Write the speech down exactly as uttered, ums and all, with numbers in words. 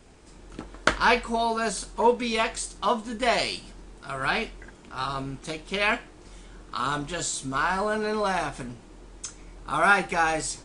I call this O B X of the day. All right? Um, take care. I'm just smiling and laughing. All right, guys.